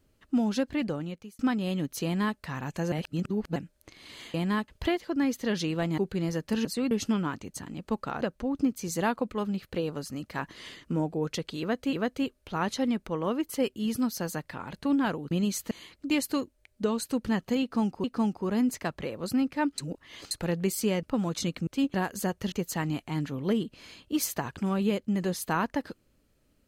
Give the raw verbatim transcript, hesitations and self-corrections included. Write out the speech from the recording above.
može pridonijeti smanjenju cijena karata za indube. Prethodna istraživanja skupine za tržišno natjecanje pokazuju da putnici zrakoplovnih prijevoznika mogu očekivati plaćanje polovice iznosa za kartu na ruti ministra, gdje su dostupna tri konkurentska prijevoznika. Usporedbi si je pomoćnik ministra za trtjecanje Andrew Lee istaknuo je nedostatak